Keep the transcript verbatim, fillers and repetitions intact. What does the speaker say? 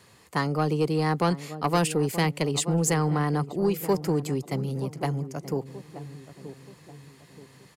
Tán galériában a Varsói Felkelés Múzeumának új fotógyűjteményét bemutató.